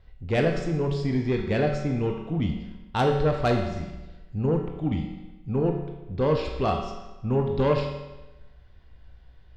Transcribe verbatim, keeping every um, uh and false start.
Galaxy note সিরিজের Galaxy note কুড়ি ultra five G, note কুড়ি, নোট দশ প্লাস, নোট দশ